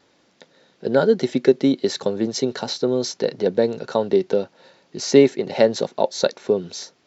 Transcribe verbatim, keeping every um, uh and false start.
another difficulty is convincing customers that their bank account data is safe in the hands of outside firms